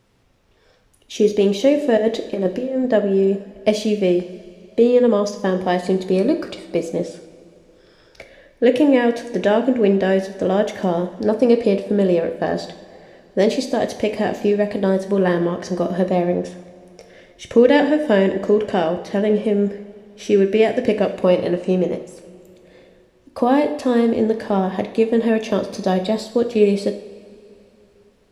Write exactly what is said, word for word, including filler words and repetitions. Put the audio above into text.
She was being chauffeured in a B M W S U V. Being a master vampire seemed to be a lucrative business. Looking out of the darkened windows of the large car, nothing appeared familiar at first. Then she started to pick out a few recognisable landmarks and got her bearings. She pulled out her phone and called Carl, telling him she would be at the pickup point in a few minutes. The quiet time in the car had given her a chance to digest what Julius had